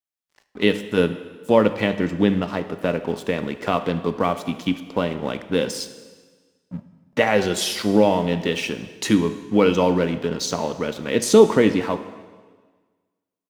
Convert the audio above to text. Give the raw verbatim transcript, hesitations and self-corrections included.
if the Florida Panthers win the hypothetical Stanley Cup and Bobrovsky keeps playing like this, that is a strong addition to a, what has already been a solid resume. It's so crazy how